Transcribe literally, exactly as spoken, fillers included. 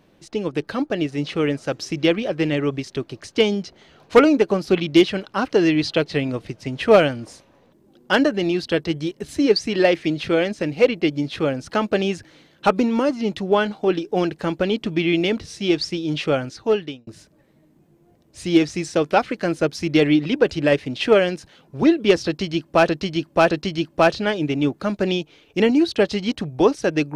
listing of the company's insurance subsidiary at the Nairobi Stock Exchange following the consolidation after the restructuring of its insurance. Under the new strategy, C F C Life Insurance and Heritage Insurance companies have been merged into one wholly owned company to be renamed C F C Insurance Holdings. C F C's South African subsidiary Liberty Life Insurance will be a strategic, part, strategic, part, strategic partner in the new company in a new strategy to bolster the